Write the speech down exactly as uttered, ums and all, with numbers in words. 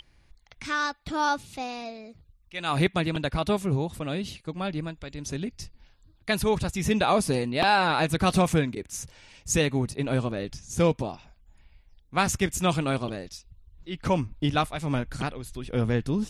Kartoffel. Genau, hebt mal jemand der Kartoffel hoch von euch. Guck mal, jemand, bei dem sie liegt. Ganz hoch, dass die Hände aussehen. Ja, also Kartoffeln gibt's. Sehr gut in eurer Welt. Super. Was gibt's noch in eurer Welt? Ich komm, ich laufe einfach mal geradeaus durch eure Welt durch.